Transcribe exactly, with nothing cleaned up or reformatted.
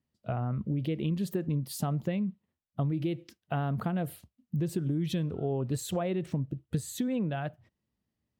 um, we get interested in something and we get um, kind of disillusioned or dissuaded from p- pursuing that